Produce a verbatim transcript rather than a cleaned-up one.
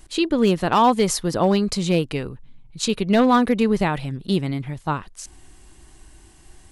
She believed that all this was owing to Jae-gu, and she could no longer do without him, even in her thoughts.